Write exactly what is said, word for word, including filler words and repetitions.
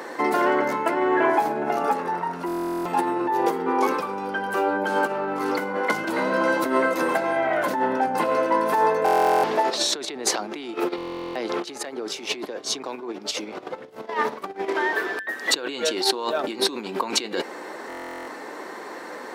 设限的场地在金山游憩区的星空露营区。教练解说原住民弓箭的